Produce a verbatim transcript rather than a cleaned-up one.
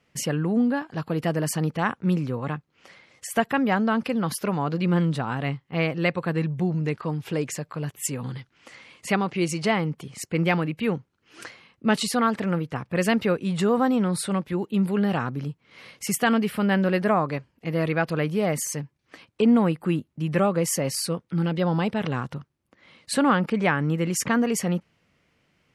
si allunga, la qualità della sanità migliora. Sta cambiando anche il nostro modo di mangiare. È l'epoca del boom dei cornflakes a colazione. Siamo più esigenti, spendiamo di più. Ma ci sono altre novità. Per esempio, i giovani non sono più invulnerabili. Si stanno diffondendo le droghe ed è arrivato l'AIDS. E noi qui di droga e sesso non abbiamo mai parlato. Sono anche gli anni degli scandali sanitari